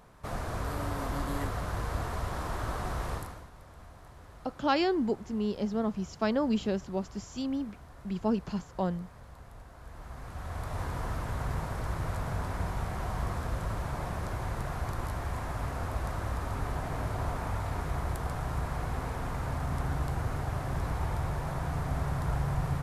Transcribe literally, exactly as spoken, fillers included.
A client booked me as one of his final wishes was to see me b- before he passed on.